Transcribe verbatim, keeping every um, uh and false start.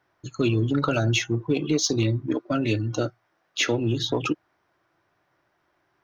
一个由英格兰球会列斯联有关联的球迷所组。